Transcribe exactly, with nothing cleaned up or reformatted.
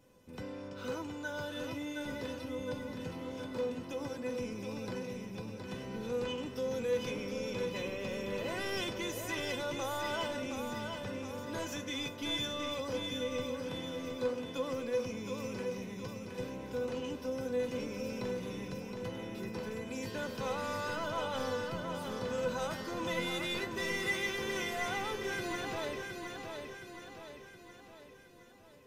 हम ना रहे हम तो नहीं हम तो नहीं है किससे हमारी नजदीकियों के हम तो नहीं हम तो नहीं कितनी दफा सुबह को मेरी तेरी